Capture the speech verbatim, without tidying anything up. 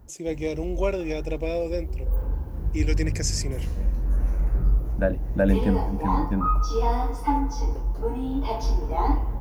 Si va a quedar un guardia atrapado dentro y lo tienes que asesinar. Dale, dale, entiendo, entiendo, entiendo.